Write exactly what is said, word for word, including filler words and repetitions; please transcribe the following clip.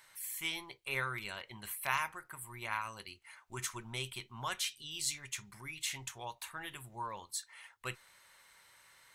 thin area in the fabric of reality, which would make it much easier to breach into alternative worlds. But